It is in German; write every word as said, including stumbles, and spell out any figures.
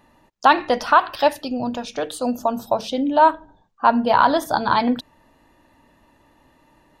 Dank der tatkräftigen Unterstützung von Frau Schindler haben wir alles an einem